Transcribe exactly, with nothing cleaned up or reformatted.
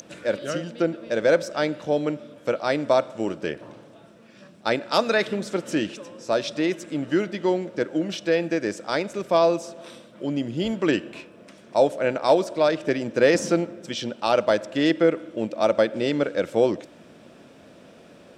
erzielten Erwerbseinkommen vereinbart wurde. Ein Anrechnungsverzicht sei stets in Würdigung der Umstände des Einzelfalls und im Hinblick auf einen Ausgleich der Interessen zwischen Arbeitgeber und Arbeitnehmer erfolgt.